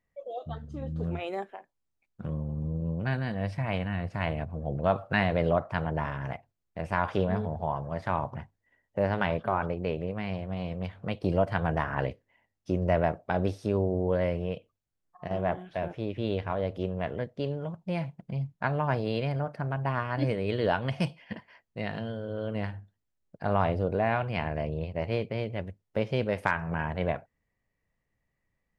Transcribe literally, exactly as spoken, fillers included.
ไม่รู้ว่าอืจำชื่อถูกไหมมนะคะอืมน่าน่าจะใช่น่าจะใช่ครับผมผมก็น่าจะเป็นรสธรรมดาแหละแต่ซาวครีมอืมนะหัวหอมก็ชอบนะแต่สมัยก่อนค่ะเด็กๆนี่ไม่ไม่ไม่ไม่ไม่กินรสธรรมดาเลยกินแต่แบบบาร์บีคิวอะไรอย่างงี้แต่อ่าแบบแบบพี่ค่ะพี่เขาจะกินแบบรสกินรสเนี่ยเนี่ยอร่อยเนี่ยรสธรรมดาเนี่ยสีเหลืองเนี่ยเนี่ยเออเนี่ยอร่อยสุดแล้วเนี่ยอะไรอย่างงี้แต่ที่ที่จะไปที่ไปฟังมาที่แบบ